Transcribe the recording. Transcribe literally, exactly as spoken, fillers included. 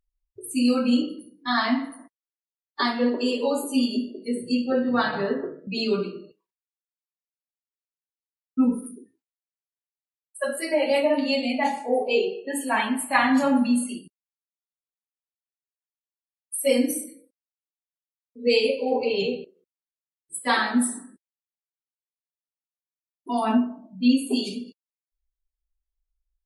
C O D and angle A O C is equal to angle B O D. Proof. सबसे पहले अगर हम ये लें that O A, this line stands on B C. Since ray O A stands on B C,